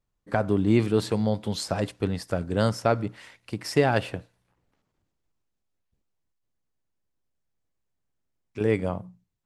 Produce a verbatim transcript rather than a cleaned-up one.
Mercado Livre ou se eu monto um site pelo Instagram, sabe? O que que você acha? Legal.